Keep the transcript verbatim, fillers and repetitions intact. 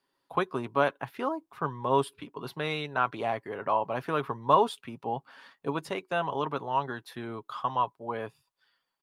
quickly, but I feel like for most people, this may not be accurate at all, but I feel like for most people, it would take them a little bit longer to come up with